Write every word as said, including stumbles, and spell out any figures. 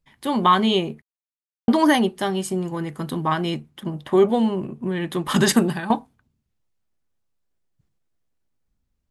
좀 많이, 동생 입장이신 거니까 좀 많이 좀 돌봄을 좀 받으셨나요?